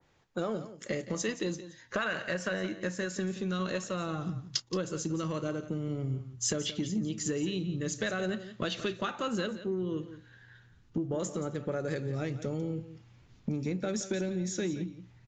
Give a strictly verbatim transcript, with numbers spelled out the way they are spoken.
Não, é, com certeza. Cara, essa, essa semifinal, essa, essa segunda rodada com Celtics e Knicks aí, inesperada, né? Eu acho que foi quatro a zero pro, pro Boston na temporada regular, então ninguém tava esperando isso aí.